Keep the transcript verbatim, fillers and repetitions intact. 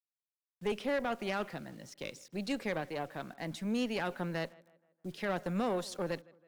they care about the outcome in this case. We do care about the outcome. And to me, the outcome that we care about the most, or that